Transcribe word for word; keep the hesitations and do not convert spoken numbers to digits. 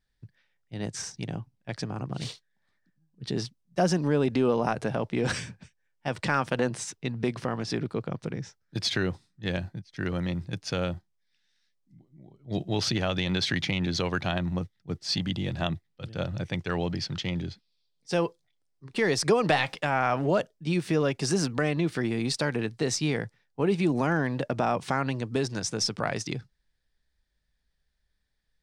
and it's, you know, X amount of money, which is doesn't really do a lot to help you have confidence in big pharmaceutical companies. It's true. Yeah, it's true. I mean, it's uh, we'll, we'll see how the industry changes over time with, with C B D and hemp, but yeah. uh, I think there will be some changes. So I'm curious, going back, uh, what do you feel like, because this is brand new for you, you started it this year. What have you learned about founding a business that surprised you?